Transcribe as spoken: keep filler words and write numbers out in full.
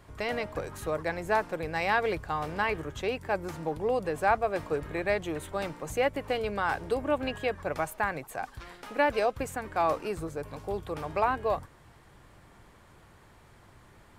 Atene, kojeg su organizatori najavili kao najvruće ikad zbog lude zabave koju priređuju svojim posjetiteljima, Dubrovnik je prva stanica. Grad je opisan kao izuzetno kulturno blago,